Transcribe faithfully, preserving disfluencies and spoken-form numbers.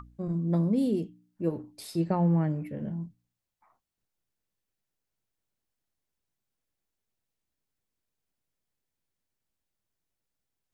嗯，能力有提高吗？你觉得？